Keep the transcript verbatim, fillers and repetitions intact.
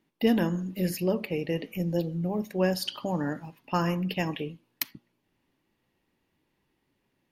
Denham is located in the northwest corner of Pine County.